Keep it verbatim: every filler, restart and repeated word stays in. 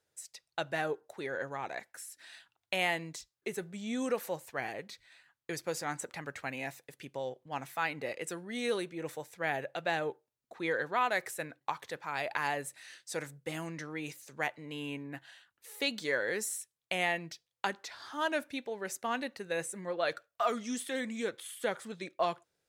about queer erotics. And it's a beautiful thread. It was posted on September twentieth if people want to find it. It's a really beautiful thread about queer erotics and octopi as sort of boundary-threatening figures. And a ton of people responded to this and were like, are you saying he had sex with the octopus?